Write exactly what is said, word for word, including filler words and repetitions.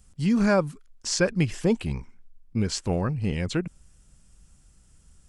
"You have set me thinking, Miss Thorne," he answered.